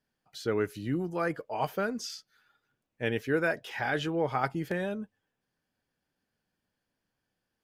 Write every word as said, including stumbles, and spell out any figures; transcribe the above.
So if you like offense, and if you're that casual hockey fan,